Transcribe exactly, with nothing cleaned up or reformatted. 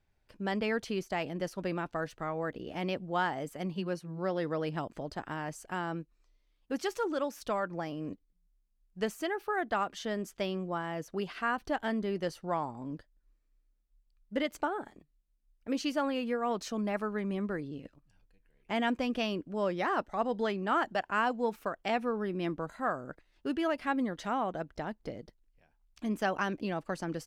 Monday or Tuesday, and this will be my first priority. And it was, and he was really, really helpful to us. Um, it was just a little startling. The Center for Adoption's thing was, we have to undo this wrong, but it's fine. I mean, she's only a year old. She'll never remember you. Oh, good grief. And I'm thinking, well, yeah, probably not, but I will forever remember her. It would be like having your child abducted. Yeah. And so I'm, you know, of course, I'm just